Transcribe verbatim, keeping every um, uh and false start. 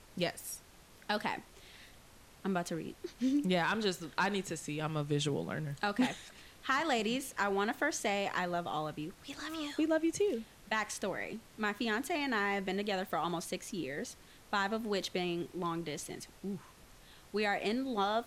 Yes. Okay. I'm about to read. Yeah, I'm just, I need to see. I'm a visual learner. Okay. Hi, ladies. I want to first say I love all of you. We love you. We love you too. Backstory. My fiance and I have been together for almost six years, five of which being long distance. Ooh. We are in love